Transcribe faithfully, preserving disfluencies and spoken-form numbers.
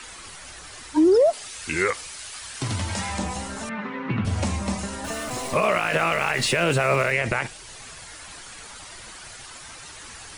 Yeah. All right, all right. Show's over. Get back.